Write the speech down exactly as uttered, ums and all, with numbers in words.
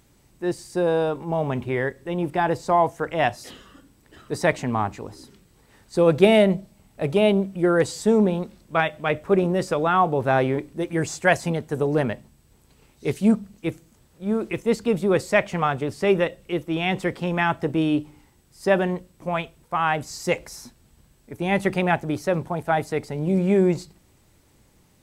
this uh, moment here, then you've got to solve for S, the section modulus. So again, again, you're assuming by, by putting this allowable value that you're stressing it to the limit. If you, if you, if this gives you a section modulus, say that if the answer came out to be seven point five six, if the answer came out to be seven point five six and you used